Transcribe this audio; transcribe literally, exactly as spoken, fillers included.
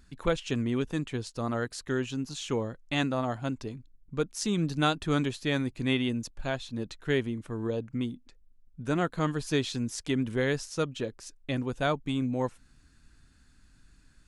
He questioned me with interest on our excursions ashore and on our hunting, but seemed not to understand the Canadian's passionate craving for red meat. Then our conversation skimmed various subjects, and without being more